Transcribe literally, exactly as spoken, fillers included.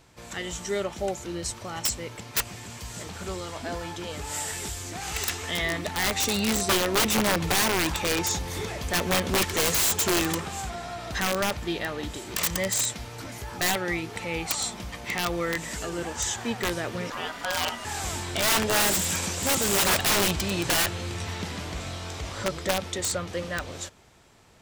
I just drilled a hole through this plastic and put a little L E D in there. And I actually used the original battery case that went with this to power up the L E D. And this battery case powered a little speaker that went and uh, another little L E D that hooked up to something that was